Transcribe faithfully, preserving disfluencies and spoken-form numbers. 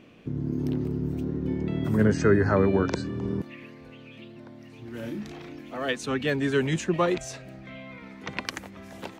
I'm gonna show you how it works. You ready? All right, so again, these are NutriBytes.